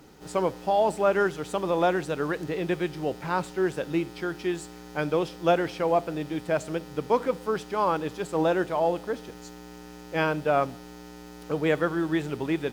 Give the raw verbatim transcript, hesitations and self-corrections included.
some of Paul's letters or some of the letters that are written to individual pastors that lead churches, and those letters show up in the New Testament. The book of First John is just a letter to all the Christians. And, um, and we have every reason to believe that